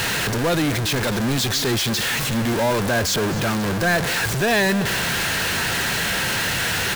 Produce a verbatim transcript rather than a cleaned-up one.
the weather. You can check out the music stations. You can do all of that, so download that. Then